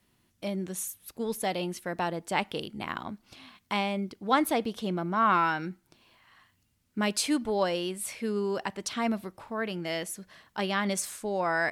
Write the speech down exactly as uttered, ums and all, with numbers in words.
in the school settings for about a decade now. And once I became a mom, my two boys, who at the time of recording this, Ayan is four